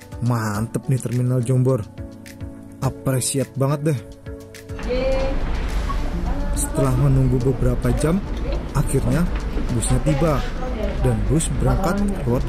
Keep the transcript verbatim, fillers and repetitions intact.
Mantep nih terminal Jombor. Apresiat banget deh. Setelah menunggu beberapa jam, akhirnya busnya tiba dan bus berangkat keluar